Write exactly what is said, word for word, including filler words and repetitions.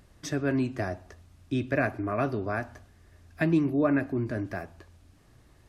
Sa vanitat i prat mal adobat a ningú han acontentat.